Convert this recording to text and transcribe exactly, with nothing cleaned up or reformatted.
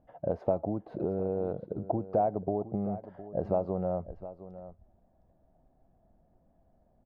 Es war gut, äh, gut dargeboten. Es war so eine